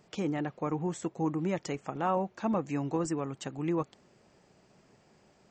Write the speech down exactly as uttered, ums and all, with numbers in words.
Kenya na kuwaruhusu kuhudumia taifa lao kama viongozi waliochaguliwa